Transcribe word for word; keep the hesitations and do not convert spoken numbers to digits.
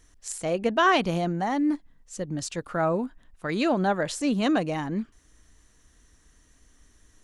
"Say good-bye to him, then," said Mister Crow, "for you'll never see him again."